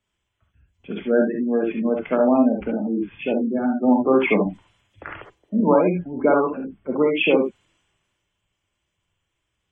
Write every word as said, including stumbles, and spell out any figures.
Just read that University of North Carolina apparently is shutting down and going virtual. Anyway, we've got a, a great show